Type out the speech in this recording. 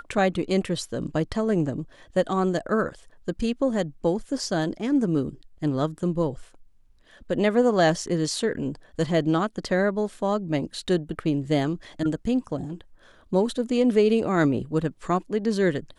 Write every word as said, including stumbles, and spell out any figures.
tried to interest them by telling them that on the earth the people had both the sun and the moon, and loved them both. But nevertheless it is certain that had not the terrible fog bank stood between them and the Pink Land, most of the invading army would have promptly deserted